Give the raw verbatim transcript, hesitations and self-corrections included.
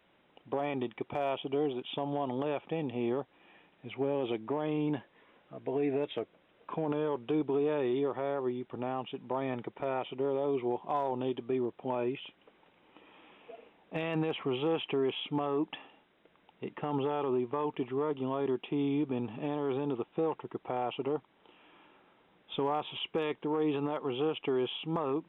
branded capacitors that someone left in here, as well as a green, I believe that's a Cornell Dubilier, or however you pronounce it, brand capacitor. Those will all need to be replaced. And this resistor is smoked. It comes out of the voltage regulator tube and enters into the filter capacitor. So I suspect the reason that resistor is smoked